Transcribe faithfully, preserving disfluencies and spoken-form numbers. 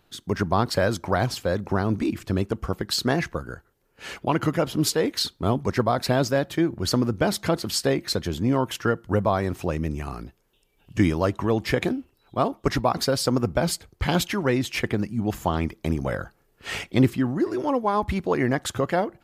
ButcherBox has grass-fed ground beef to make the perfect smash burger. Want to cook up some steaks? Well, ButcherBox has that too, with some of the best cuts of steak, such as New York strip, ribeye, and filet mignon. Do you like grilled chicken? Well, ButcherBox has some of the best pasture-raised chicken that you will find anywhere. And if you really want to wow people at your next cookout,